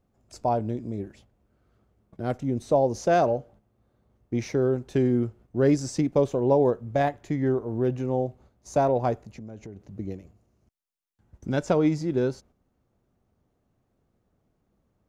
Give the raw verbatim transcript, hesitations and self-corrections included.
It's five newton meters. Now after you install the saddle, be sure to raise the seat post or lower it back to your original saddle height that you measured at the beginning. And that's how easy it is.